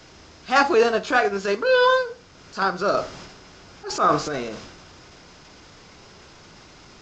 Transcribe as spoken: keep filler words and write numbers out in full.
halfway down the track, they say, time's up. That's all I'm saying.